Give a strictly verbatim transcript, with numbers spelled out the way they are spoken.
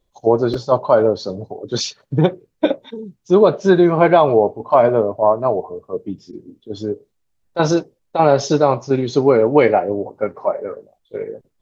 活着就是要快乐生活，就是如果自律会让我不快乐的话，那我何何必自律？就是，但是当然适当自律是为了未来我更快乐嘛，所以